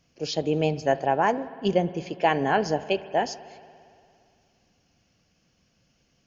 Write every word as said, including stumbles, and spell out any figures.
procediments de treball, identificant-ne els efectes